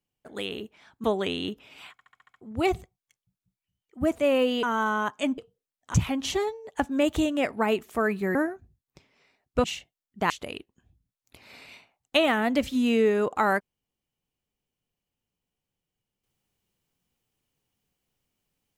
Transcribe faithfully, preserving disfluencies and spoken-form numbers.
bully with with a uh, intention of making it right for your that state. And if you are